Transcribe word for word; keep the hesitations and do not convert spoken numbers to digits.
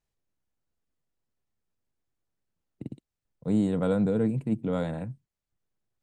Oye, ¿y el Balón de Oro quién crees que lo va a ganar?